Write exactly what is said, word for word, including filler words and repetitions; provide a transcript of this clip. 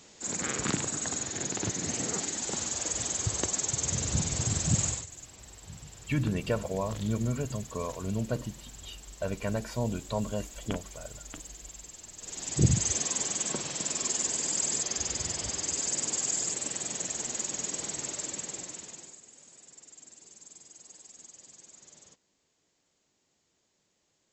Dieudonné Cavrois murmurait encore le nom pathétique, avec un accent de tendresse triomphale.